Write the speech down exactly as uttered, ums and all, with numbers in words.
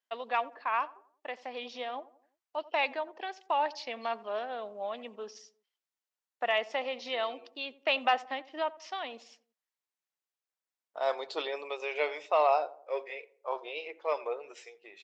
alugar um carro para essa região ou pega um transporte, uma van, um ônibus para essa região que tem bastantes opções. Ah, é muito lindo, mas eu já vi falar alguém, alguém reclamando assim que